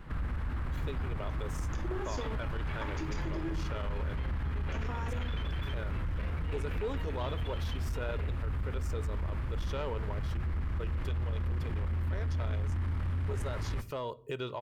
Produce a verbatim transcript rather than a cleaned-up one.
thinking about this thought every time I think about the show and and because I feel like a lot of what she said in her criticism of the show and why she like didn't want to continue with the franchise was that she felt it had